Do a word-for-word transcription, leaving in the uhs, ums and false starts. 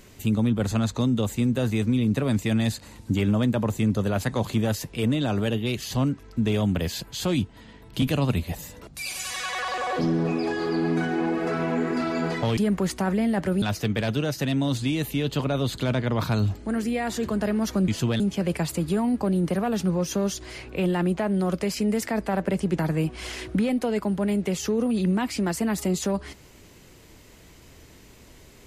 cinco mil personas con doscientas diez mil intervenciones y el noventa por ciento de las acogidas en el albergue son de hombres. Soy Quique Rodríguez. Hoy, tiempo estable en la provincia. Las temperaturas tenemos dieciocho grados. Clara Carvajal. Buenos días. Hoy contaremos con la provincia de Castellón con intervalos nubosos en la mitad norte sin descartar precipitar tarde. Viento de componente sur y máximas en ascenso.